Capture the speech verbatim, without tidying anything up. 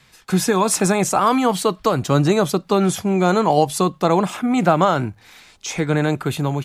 글쎄요, 세상에 싸움이 없었던, 전쟁이 없었던 순간은 없었다라고는 합니다만 최근에는 그것이 너무